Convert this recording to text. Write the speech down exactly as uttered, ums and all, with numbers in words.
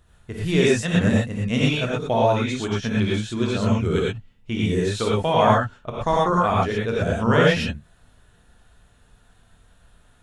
If he is eminent in any of the qualities which conduce to his own good, he is, so far, a proper object of admiration.